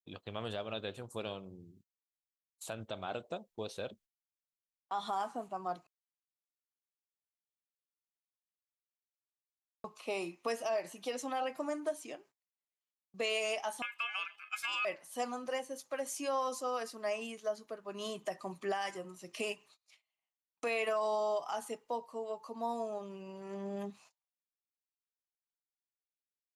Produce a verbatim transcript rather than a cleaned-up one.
Los que más me llamaron la atención fueron Santa Marta, puede ser. Ajá, Santa Marta. Ok, pues a ver, si quieres una recomendación, ve a San, a ver, San Andrés es precioso, es una isla súper bonita, con playas, no sé qué, pero hace poco hubo como un,